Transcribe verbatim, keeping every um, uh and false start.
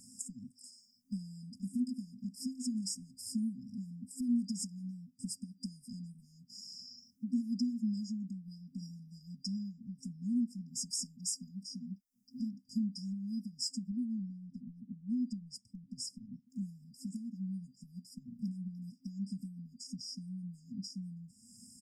felt. And I think that it feels almost like freeing, and from the designer perspective anyway, the idea of measurable well-being, the idea of the meaningfulness of satisfaction, it can drive us to really know that what we do is purposeful. And for that, I'm really grateful. And I want to thank you very much for sharing that and sharing